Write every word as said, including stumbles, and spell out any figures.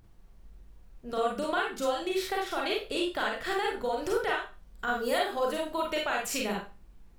নর্দমার জল নিষ্কাশনের এই কারখানার গন্ধটা আমি আর হজম করতে পারছি না।